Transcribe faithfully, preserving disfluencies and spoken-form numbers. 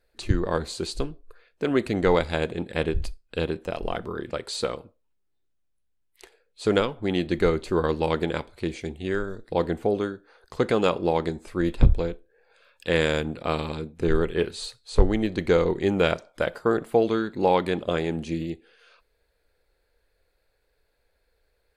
to our system, then we can go ahead and edit, edit that library like so. So now we need to go to our login application here, login folder, click on that login three template, and uh, there it is. So we need to go in that, that current folder, login img,